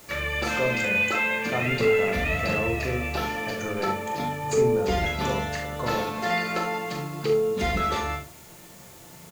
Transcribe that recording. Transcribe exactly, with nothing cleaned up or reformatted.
Con kami buka karaoke Android gmail dot com.